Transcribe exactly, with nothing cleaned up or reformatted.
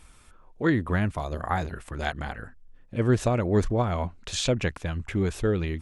or your grandfather either for that matter, ever thought it worthwhile to subject them to a thoroughly